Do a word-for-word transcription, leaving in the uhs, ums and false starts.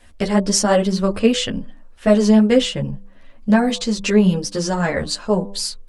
It had decided his vocation, fed his ambition, nourished his dreams, desires, hopes.